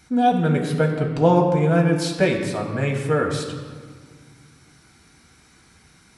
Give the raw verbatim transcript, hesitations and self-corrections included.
Madmen expect to blow up the United States on May first.